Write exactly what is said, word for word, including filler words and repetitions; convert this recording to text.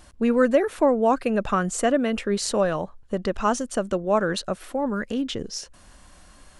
We were therefore walking upon sedimentary soil, the deposits of the waters of former ages.